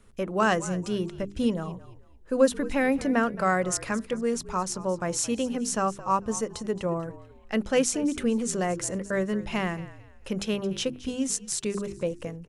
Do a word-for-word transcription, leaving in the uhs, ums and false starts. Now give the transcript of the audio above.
It was indeed Peppino, who was preparing to mount guard as comfortably as possible by seating himself opposite to the door and placing between his legs an earthen pan containing chickpeas stewed with bacon.